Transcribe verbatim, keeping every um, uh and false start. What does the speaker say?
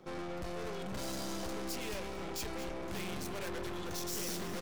Chia, chippy, beans, whatever, they're gonna let you get.